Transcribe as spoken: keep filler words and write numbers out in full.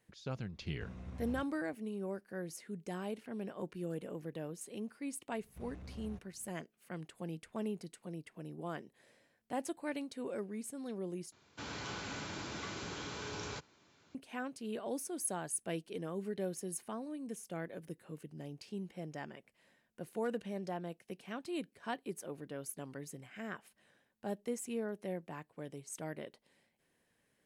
Southern Tier. The number of New Yorkers who died from an opioid overdose increased by fourteen percent from twenty twenty to twenty twenty-one. That's according to a recently released county also saw a spike in overdoses following the start of the covid nineteen pandemic. Before the pandemic, the county had cut its overdose numbers in half, but this year they're back where they started.